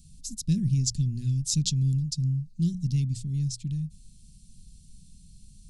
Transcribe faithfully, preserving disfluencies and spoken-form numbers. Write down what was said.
It's better he has come now at such a moment, and not the day before yesterday.